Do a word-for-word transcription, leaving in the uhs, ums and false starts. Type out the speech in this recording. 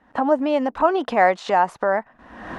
Come with me in the pony carriage, Jasper.